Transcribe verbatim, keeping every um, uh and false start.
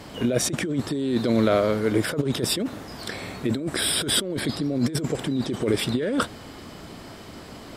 la sécurité dans la, les fabrications. Et donc ce sont effectivement des opportunités pour les filières.